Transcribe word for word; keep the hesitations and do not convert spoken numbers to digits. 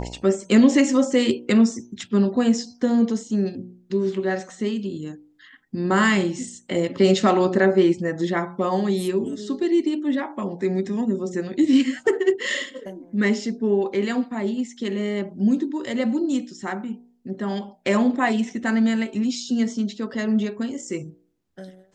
Tipo assim, eu não sei se você, eu não sei, tipo, eu não conheço tanto assim dos lugares que você iria. Mas, é, porque a gente falou outra vez, né, do Japão, e eu Sim, super iria pro Japão, tenho muito vontade, você não iria. é. Mas, tipo, ele é um país que ele é muito, bo- ele é bonito, sabe? Então, é um país que tá na minha li- listinha, assim, de que eu quero um dia conhecer.